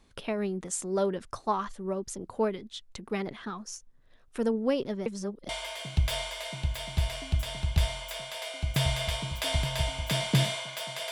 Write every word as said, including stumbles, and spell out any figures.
carrying this load of cloth, ropes, and cordage to Granite House, for the weight of it.